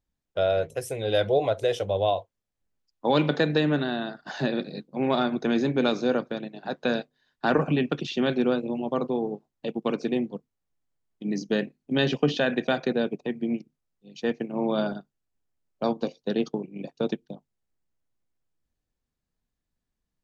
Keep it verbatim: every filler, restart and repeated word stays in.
فتحس ان لعبهم هتلاقي شبه بعض. هو الباكات دايما آه، هم متميزين بالأظهرة فعلا يعني. حتى هنروح للباك الشمال دلوقتي، هم برضه هيبقوا برازيليين برضه بالنسبة لي. ماشي، خش على الدفاع كده، بتحب مين؟ شايف إن هو الأفضل في تاريخه والاحتياطي بتاعه؟